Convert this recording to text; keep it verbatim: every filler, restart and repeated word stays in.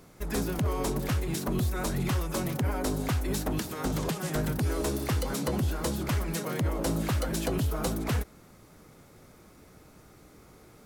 Ты зовет, искусно, ее ладони как искусство. Словно я как лед, мой мужа в мне поет, а чувства.